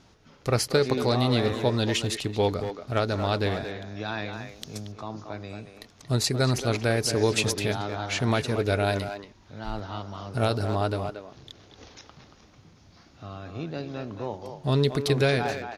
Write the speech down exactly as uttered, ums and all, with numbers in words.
Простое поклонение Верховной Личности Бога, Рада Мадхави. Он всегда наслаждается в обществе Шримати Радхарани, Радха Мадхава. Он не покидает